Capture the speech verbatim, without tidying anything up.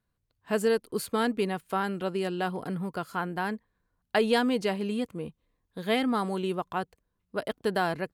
حضرت عثمان بن عفان رضی اللہ عنہ کا خاندان ایام جاہلیت میں غیر معمولی وقعت و اقتدار رکھتا